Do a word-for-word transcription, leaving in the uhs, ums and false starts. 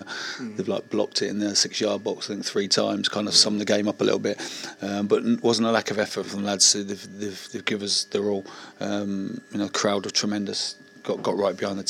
Mm. They've like blocked it in the six-yard box, I think, three times, kind of summed the game up a little bit. Um, but it wasn't a lack of effort from the lads. They've, they've, they've given us their all. Um, you know, crowd are tremendous. Got got right behind the